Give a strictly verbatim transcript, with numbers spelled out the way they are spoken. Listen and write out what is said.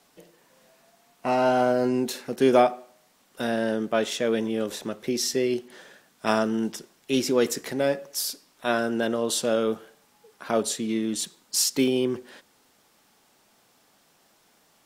And I'll do that um, by showing you obviously my P C and easy way to connect, and then also how to use Steam.